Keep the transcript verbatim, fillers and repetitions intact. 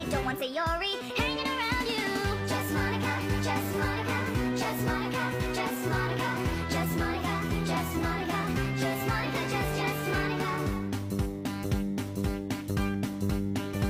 Don't want Sayori hanging around you. Just Monica, just Monica, just Monica, just Monica, just Monica, just Monica, just Monica, just just Monica.